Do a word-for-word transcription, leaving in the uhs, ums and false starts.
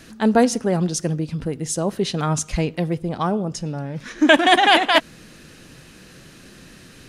And basically I'm just going to be completely selfish and ask Kate everything I want to know.